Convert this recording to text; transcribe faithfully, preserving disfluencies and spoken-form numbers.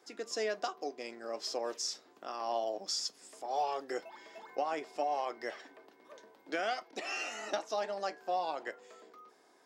You could say a doppelganger of sorts. Oh, fog. Why fog? That's why I don't like fog.